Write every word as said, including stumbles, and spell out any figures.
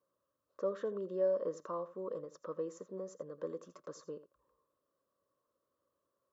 Social media is powerful in its pervasiveness and ability to persuade.